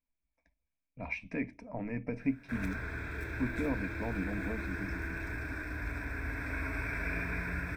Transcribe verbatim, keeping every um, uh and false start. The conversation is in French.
L'architecte en est Patrick Quilliot, auteur des plans de nombreuses exécutions.